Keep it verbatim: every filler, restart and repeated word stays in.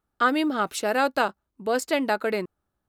आमी म्हापश्यां रावता, बस स्टँडा कडेन.